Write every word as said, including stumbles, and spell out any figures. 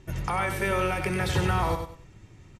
I feel like an astronaut.